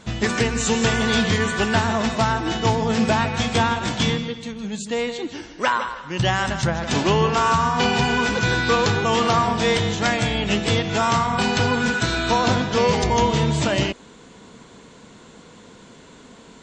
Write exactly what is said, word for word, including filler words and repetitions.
It's been so many years, but now I'm finally going back. You gotta get me to the station, rock me down the track. Roll on, roll, roll on, big train, and get gone, or go insane.